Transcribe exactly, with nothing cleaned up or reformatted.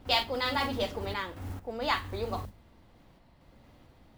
แกกูนั่งได้ บี ที เอส กูไม่นั่งกูไม่อยากไปยุ่งกับ